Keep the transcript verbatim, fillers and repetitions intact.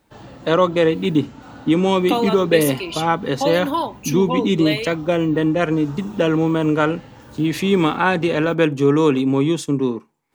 erogere didi yimobe didobe paab e cheikh duubi didi tagal den darni diddal mumen gal ci fiima aadi e label jololi mo Youssou Ndour